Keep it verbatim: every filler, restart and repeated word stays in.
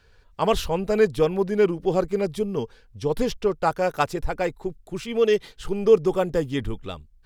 আমার সন্তানের জন্মদিনের উপহার কেনার জন্য যথেষ্ট টাকা কাছে থাকায় খুব খুশি মনে সুন্দর দোকানটায় গিয়ে ঢুকলাম।